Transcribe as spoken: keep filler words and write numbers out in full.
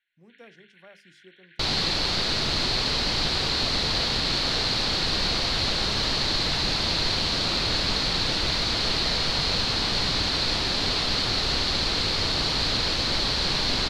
Muita gente vai assistir até no